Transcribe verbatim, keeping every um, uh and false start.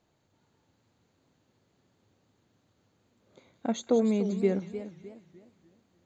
а что умеет сбер